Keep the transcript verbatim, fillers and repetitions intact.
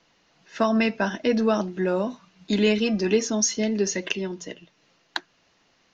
Formé par Edward Blore, il hérite de l'essentiel de sa clientèle.